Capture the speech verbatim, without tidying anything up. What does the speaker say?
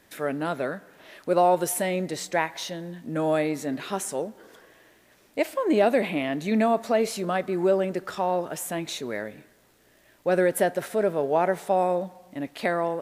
for another, with all the same distraction, noise, and hustle. If, on the other hand, you know a place you might be willing to call a sanctuary, whether it's at the foot of a waterfall, in a carol